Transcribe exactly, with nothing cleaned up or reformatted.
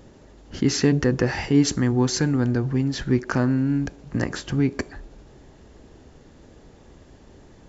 He said that the haze may worsen when the winds weaken next week.